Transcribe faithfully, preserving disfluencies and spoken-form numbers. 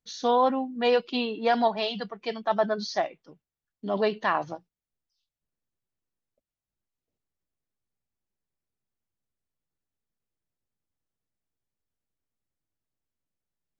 soro, meio que ia morrendo porque não estava dando certo. Não aguentava.